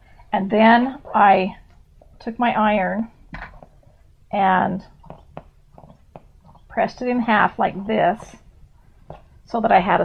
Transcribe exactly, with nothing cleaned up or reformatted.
And then I took my iron and pressed it in half like this so that I had a